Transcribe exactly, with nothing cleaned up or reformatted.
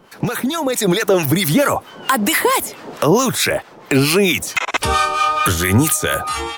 Махнем этим летом в Ривьеру. Отдыхать? Лучше жить. Жениться